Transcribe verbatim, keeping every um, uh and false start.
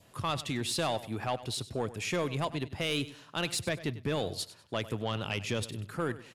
cost to yourself, you help to support the show, and you help me to pay unexpected bills like the one I just incurred.